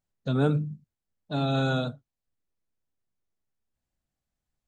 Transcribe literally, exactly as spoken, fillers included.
تمام. آه